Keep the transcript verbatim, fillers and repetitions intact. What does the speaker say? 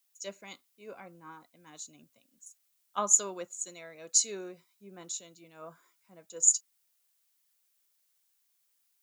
It's different. You are not imagining things. Also, with scenario two, you mentioned, you know, kind of just